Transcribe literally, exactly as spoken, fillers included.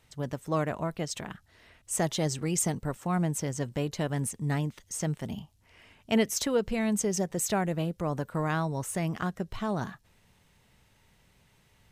with the Florida Orchestra, such as recent performances of Beethoven's Ninth Symphony. In its two appearances at the start of April, the chorale will sing a cappella.